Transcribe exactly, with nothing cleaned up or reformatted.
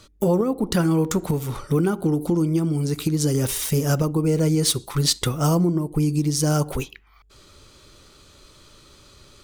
Olwokutaano olutukuvu lunaku lukulu nnyo mu nzikiriza yaffe abagoberera Yesu Kristo awamu n'okuyigiriza kwe.